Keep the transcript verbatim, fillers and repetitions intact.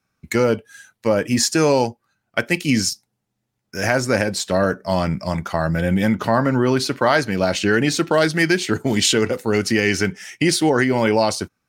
good, but he's still, I think he's has the head start on on Carmen, and, and Carmen really surprised me last year, and he surprised me this year when we showed up for O T As, and he swore he only lost a